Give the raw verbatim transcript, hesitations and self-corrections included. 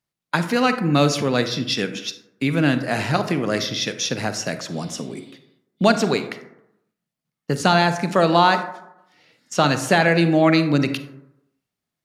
I feel like most relationships, even a, a healthy relationship, should have sex once a week. Once a week. That's not asking for a lot. It's on a Saturday morning when the